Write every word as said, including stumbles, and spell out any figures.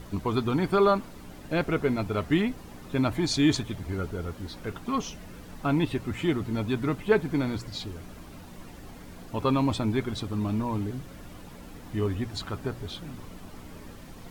Πως δεν τον ήθελαν, έπρεπε να ντραπεί και να αφήσει ήσυχη τη θυγατέρα της, εκτός αν είχε του χείρου την αδιαντροπιά και την αναισθησία. Όταν όμως αντίκρισε τον Μανώλη, η οργή της κατέπεσε.